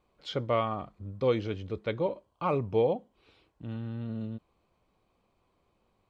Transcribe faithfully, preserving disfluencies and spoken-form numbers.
trzeba dojrzeć do tego, albo mm,